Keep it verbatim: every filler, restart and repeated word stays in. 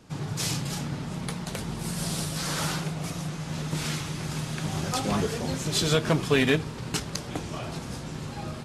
That's wonderful. This is a completed